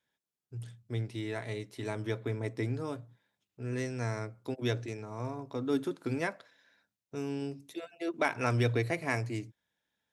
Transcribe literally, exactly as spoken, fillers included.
Mình thì lại chỉ làm việc về máy tính thôi, nên là công việc thì nó có đôi chút cứng nhắc. Ừm, chứ như bạn làm việc với khách hàng thì